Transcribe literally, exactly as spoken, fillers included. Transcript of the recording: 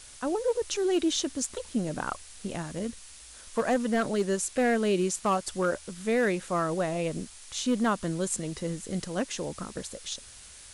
I wonder what your ladyship is thinking about," he added, for evidently the spare lady's thoughts were very far away, and she had not been listening to his intellectual conversation.